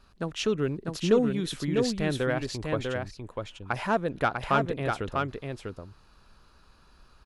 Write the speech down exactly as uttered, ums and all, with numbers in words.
Now, children, it's children, no use for you no to stand there asking questions. asking questions. I haven't got I time, haven't to, answer got time to answer them.